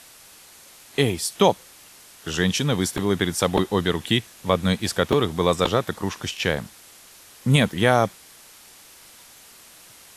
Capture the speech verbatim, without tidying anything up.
Эй, стоп! Женщина выставила перед собой обе руки, в одной из которых была зажата кружка с чаем. Нет, я...